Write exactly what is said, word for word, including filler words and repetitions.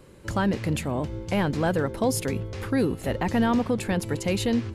climate control, and leather upholstery prove that economical transportation